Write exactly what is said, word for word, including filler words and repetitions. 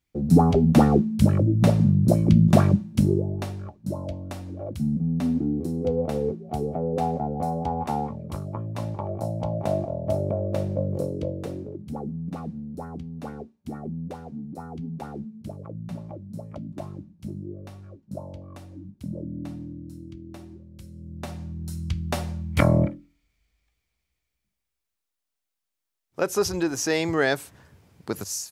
Let's listen to the same riff with a